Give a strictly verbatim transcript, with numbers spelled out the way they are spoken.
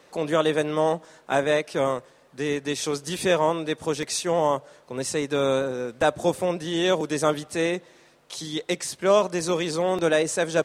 conduire l'événement avec euh, des, des choses différentes, des projections euh, qu'on essaye de, d'approfondir ou des invités qui explorent des horizons de la S F japonaise.